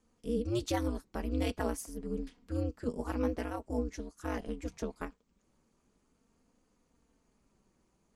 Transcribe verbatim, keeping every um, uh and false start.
эмне жаңылык бар, эмне айта аласыз бүгүн бүгүнкү угармандарга, коомчулукка, журтчулукка?